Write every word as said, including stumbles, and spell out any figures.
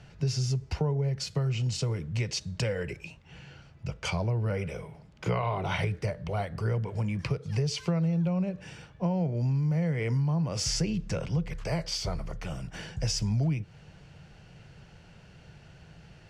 This is a Pro X version, so it gets dirty. The Colorado. God, I hate that black grill, but when you put this front end on it, oh, Mary Mamacita, look at that son of a gun. That's muy